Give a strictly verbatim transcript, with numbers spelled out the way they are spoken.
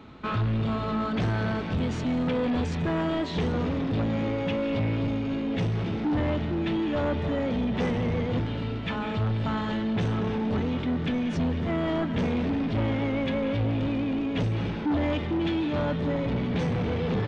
I'm gonna kiss you in a special way, make me your baby. I'll find a way to please you every day, make me your baby.